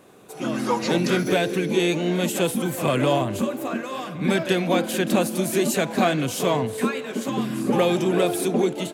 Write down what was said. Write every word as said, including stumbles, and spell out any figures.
In dem Battle gegen mich hast du verloren. Mit dem Wack-Shit hast du sicher keine Chance. Bro, du rappst so wirklich